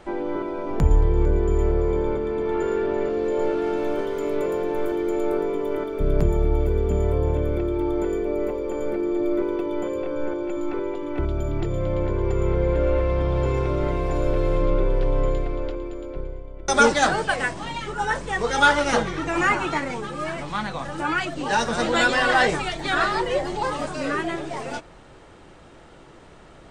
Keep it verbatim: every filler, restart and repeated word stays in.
Buka masker kan? Buka lagi kan? Mana kok? Sama iki. Jangan kau sebut nama yang lain. Gimana?